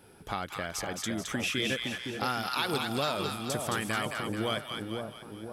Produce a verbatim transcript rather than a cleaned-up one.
podcast. I do appreciate it. Uh, I would love to find out what